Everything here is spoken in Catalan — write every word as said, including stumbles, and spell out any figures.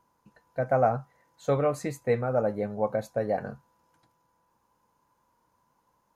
català sobre el sistema de la llengua castellana.